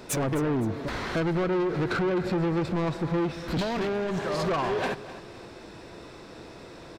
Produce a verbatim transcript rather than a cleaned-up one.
So I believe. Everybody, the creators of this masterpiece, Sean Scott.